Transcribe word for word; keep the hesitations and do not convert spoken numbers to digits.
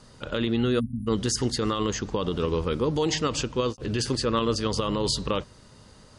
eliminują dysfunkcjonalność układu drogowego, bądź na przykład dysfunkcjonalność związaną z brakiem